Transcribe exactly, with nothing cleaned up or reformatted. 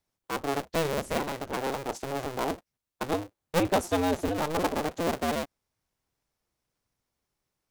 ആ product use ചെയ്യാനായിട്ട് ധാരാളം കസ്റ്റമേഴ്സ് ഉണ്ടാവും. അപ്പം ഈ കസ്റ്റമേഴ്സിന് നമ്മളുടെ പ്രൊഡക്റ്റ് കൊടുത്താൽ